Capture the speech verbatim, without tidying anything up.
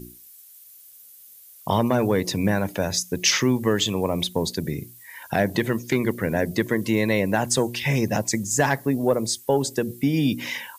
on my way to manifest the true version of what I'm supposed to be. I have different fingerprint. I have different D N A, and that's okay. That's exactly what I'm supposed to be.